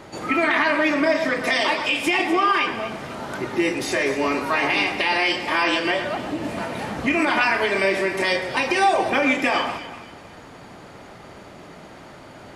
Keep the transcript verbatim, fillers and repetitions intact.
You don't know how to read a measuring tape. I, it said one. It didn't say one, Frank. That ain't how you measure. You don't know how to read a measuring tape. I do. No, you don't.